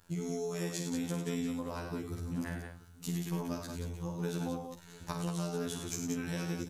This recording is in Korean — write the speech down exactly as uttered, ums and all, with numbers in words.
이후에 지금 예정된 이름으로 알고 있거든요. 네. 티비 토론 같은 경우도. 그래서 뭐 방송사들에서도 준비를 해야 되기